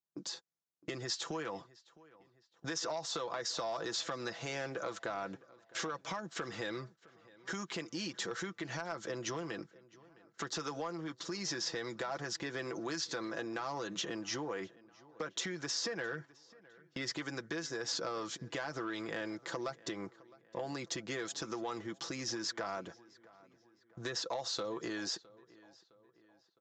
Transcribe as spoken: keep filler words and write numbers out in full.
in his toil. This also I saw is from the hand of God. For apart from him, who can eat or who can have enjoyment? For to the one who pleases him, God has given wisdom and knowledge and joy. But to the sinner, he has given the business of gathering and collecting, only to give to the one who pleases God. This also is